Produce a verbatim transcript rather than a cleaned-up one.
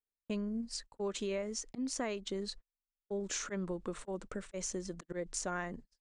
Kings, courtiers, and sages all tremble before the professors of the dread science.